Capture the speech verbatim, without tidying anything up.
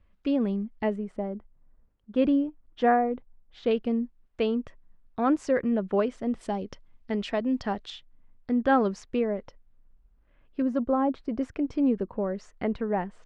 feeling, as he said, giddy, jarred, shaken, faint, uncertain of voice and sight, and tread and touch, and dull of spirit. He was obliged to discontinue the course and to rest.